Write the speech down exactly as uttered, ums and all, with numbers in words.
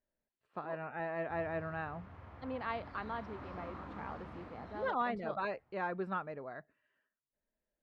I don't. I. I. I don't know. I mean, I. I'm not taking my child to see Phantom. No, I know. I. Yeah, I was not made aware.